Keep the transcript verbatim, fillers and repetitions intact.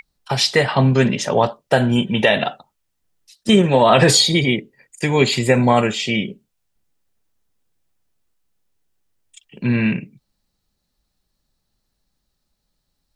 足して半分にした割ったにみたいな。シティもあるし、すごい自然もあるし、うん。